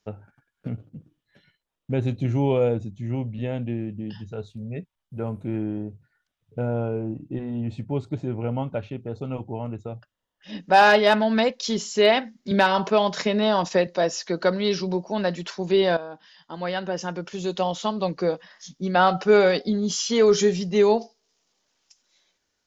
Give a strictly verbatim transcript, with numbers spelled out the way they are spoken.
Mais c'est toujours, euh, c'est toujours bien de, de, de s'assumer. Donc, euh, euh, et je suppose que c'est vraiment caché, personne n'est au courant de ça. Bah, il y a mon mec qui sait. Il m'a un peu entraîné en fait parce que comme lui il joue beaucoup, on a dû trouver euh, un moyen de passer un peu plus de temps ensemble. Donc, euh, il m'a un peu euh, initié aux jeux vidéo.